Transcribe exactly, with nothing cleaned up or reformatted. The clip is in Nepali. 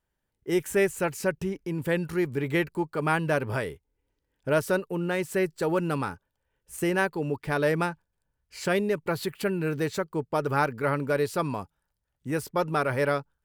एक सय सतसट्ठी इन्फेन्ट्री ब्रिगेडको कमान्डर भए र सन् उन्नाइस सय चौवन्नमा सेनाको मुख्यालयमा सैन्य प्रशिक्षण निर्देशकको पदभार ग्रहण गरेसम्म यस पदमा रहेर